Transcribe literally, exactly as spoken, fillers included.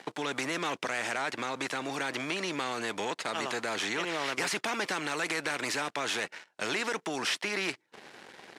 Pole by nemal prehrať, mal by tam uhrať minimálne bod, aby ano, teda žil. Ja si pamätám na legendárny zápas, že Liverpool štyri,